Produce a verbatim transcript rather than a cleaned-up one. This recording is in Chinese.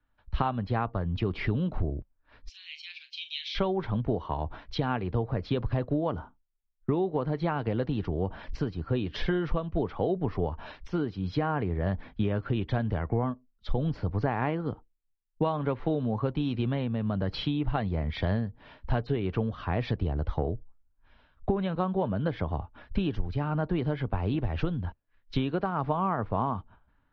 他们家本就穷苦，再加上今年收成不好，家里都快揭不开锅了。如果她嫁给了地主，自己可以吃穿不愁不说，自己家里人也可以沾点光，从此不再挨饿。望着父母和弟弟妹妹们的期盼眼神，她最终还是点了头。姑娘刚过门的时候，地主家呢对她是百依百顺的，几个大房二房